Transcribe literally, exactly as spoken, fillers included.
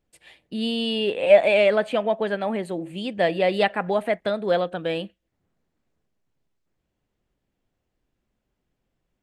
E é- é- ela tinha alguma coisa não resolvida e aí acabou afetando ela também.